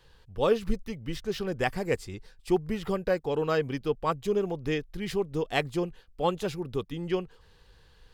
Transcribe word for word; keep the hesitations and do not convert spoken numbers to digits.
বয়সভিত্তিক বিশ্লেষণে দেখা গেছে, চব্বিশ ঘন্টায় করোনায় মৃত পাঁচজনের মধ্যে ত্রিশোর্ধ্ব একজন, পঞ্চাশোর্ধ্ব তিনজন